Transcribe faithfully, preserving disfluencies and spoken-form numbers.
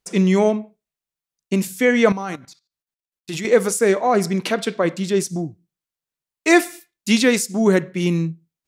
in your inferior mind, did you ever say, oh, he's been captured by D J Sbu? If D J Sbu had been